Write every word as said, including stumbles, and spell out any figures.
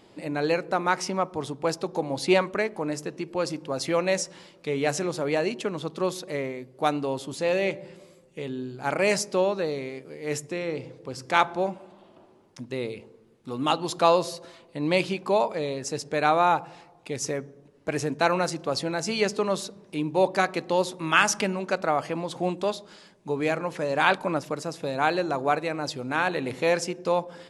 En alerta máxima, por supuesto, como siempre, con este tipo de situaciones que ya se los había dicho. Nosotros eh, cuando sucede el arresto de este pues capo de los más buscados en México, eh, se esperaba que se presentara una situación así, y esto nos invoca a que todos más que nunca trabajemos juntos, gobierno federal con las fuerzas federales, la Guardia Nacional, el Ejército,